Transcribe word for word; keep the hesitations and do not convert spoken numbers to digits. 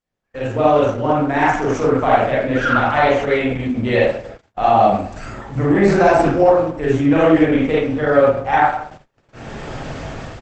as well as one master certified technician, the highest rating you can get. Um, the reason that's important is you know you're going to be taken care of after